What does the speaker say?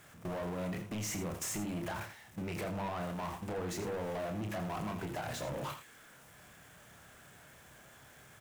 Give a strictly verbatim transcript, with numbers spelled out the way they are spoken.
puolueen visiot siitä, mikä maailma voisi olla ja mitä maailman pitäisi olla.